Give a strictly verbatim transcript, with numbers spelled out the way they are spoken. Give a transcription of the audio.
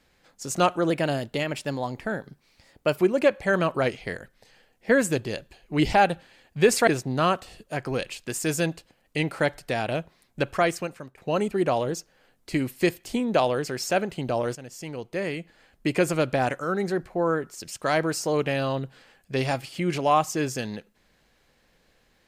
So it's not really going to damage them long term. But if we look at Paramount right here, here's the dip. We had, this right is not a glitch. This isn't incorrect data. The price went from twenty-three dollars to fifteen dollars or seventeen dollars in a single day because of a bad earnings report, subscribers slow down, they have huge losses in